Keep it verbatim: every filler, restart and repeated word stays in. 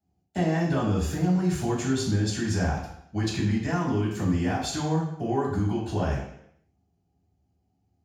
and on the Family Fortress Ministries app, which can be downloaded from the App Store or Google Play.